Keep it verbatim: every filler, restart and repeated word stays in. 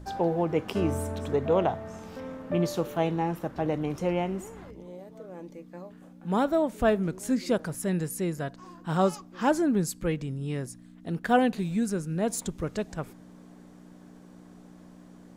Who hold the keys to the dollar? Minister of Finance, the parliamentarians. Mother of five Mexixia Kasende says that her house hasn't been sprayed in years and currently uses nets to protect her